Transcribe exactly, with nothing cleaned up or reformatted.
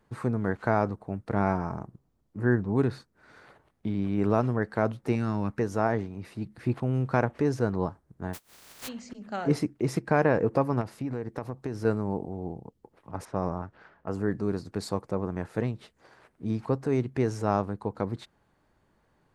Eu fui no mercado comprar verduras e lá no mercado tem uma pesagem e fi- fica um cara pesando lá, né? Sim, sim, claro. Esse, esse cara, eu tava na fila, ele tava pesando o, as, sala- as verduras do pessoal que tava na minha frente, e enquanto ele pesava e colocava